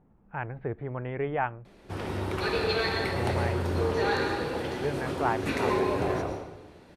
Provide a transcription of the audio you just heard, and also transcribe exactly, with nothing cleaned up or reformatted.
อ่านหนังสือพิมพ์วันนี้หรือยังรู้ไหมเรื่องนั้นกลายเป็นข่าวไปแล้ว